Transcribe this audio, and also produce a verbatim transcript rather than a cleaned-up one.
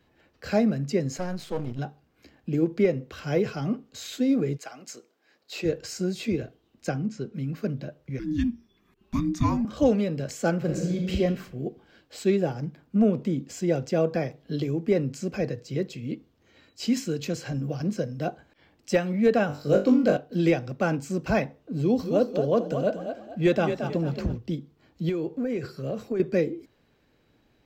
开门见山说明了刘辩排行虽为长子，却失去了长子名分的原因。本章后面的三分之一篇幅，虽然目的是要交代刘辩支派的结局，其实却是很完整的，将约旦河东的两个半支派如何夺得约旦河东的土地，又为何会被